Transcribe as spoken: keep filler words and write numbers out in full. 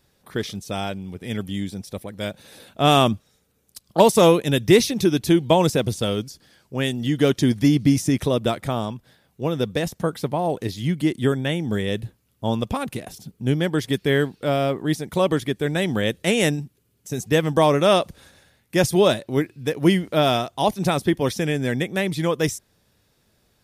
Christian side and with interviews and stuff like that. Um, also, in addition to the two bonus episodes, when you go to the b c club dot com, one of the best perks of all is you get your name read on the podcast. New members get their, uh, recent clubbers get their name read. And since Devin brought it up, guess what? We're, that we uh, oftentimes people are sending in their nicknames. You know what they